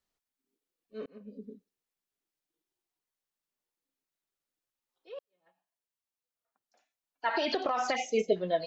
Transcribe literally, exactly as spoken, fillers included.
Mm-mm. Iya. Tapi itu proses sih sebenarnya.